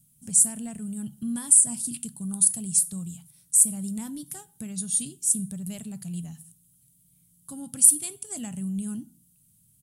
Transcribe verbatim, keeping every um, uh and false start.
empezar la reunión más ágil que conozca la historia. Será dinámica, pero eso sí, sin perder la calidad. Como presidente de la reunión,